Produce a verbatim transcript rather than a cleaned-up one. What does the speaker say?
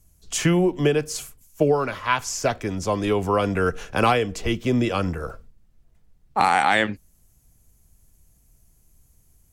Two minutes, four and a half seconds on the over-under, and I am taking the under. I, I am